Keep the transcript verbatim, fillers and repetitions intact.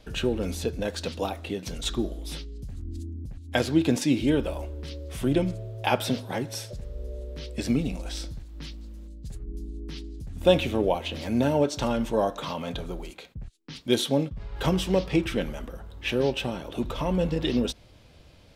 Children sit next to black kids in schools. As we can see here though, freedom, absent rights, is meaningless. Thank you for watching, and now it's time for our comment of the week. This one comes from a Patreon member, Cheryl Child, who commented in response